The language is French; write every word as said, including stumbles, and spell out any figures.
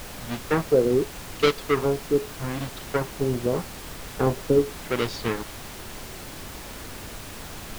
du temps carré quatre-vingt-quatre mille trois cent vingt en treize sur la Sorgue.